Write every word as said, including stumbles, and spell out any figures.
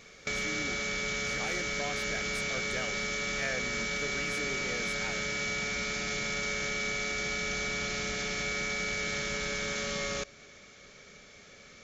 two giant prospects are dealt, and the reasoning is uh,